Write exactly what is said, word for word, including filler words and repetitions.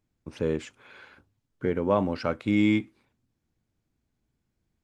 Entonces, pero vamos, aquí